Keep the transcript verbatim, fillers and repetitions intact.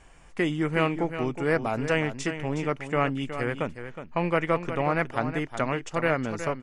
이유 회원국 모두의 만장일치 동의가 필요한 이 계획은 헝가리가 그동안의 반대 입장을 철회하면서